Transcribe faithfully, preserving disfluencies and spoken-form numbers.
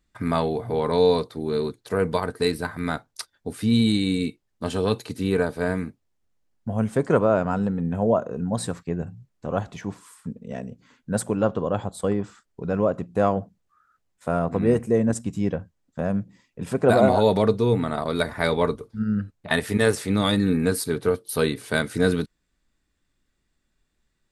زحمة وحوارات و- وتروح البحر تلاقي زحمة، وفي نشاطات كتيرة، فاهم. ما هو الفكرة بقى يا معلم ان هو المصيف كده انت رايح تشوف يعني، الناس كلها بتبقى رايحة تصيف وده الوقت بتاعه، فطبيعي مم. تلاقي ناس كتيرة. فاهم الفكرة لا، ما بقى. هو برضو، ما انا هقول لك حاجة برضو. مم. يعني في ناس، في نوعين من الناس اللي بتروح تصيف، فاهم. في ناس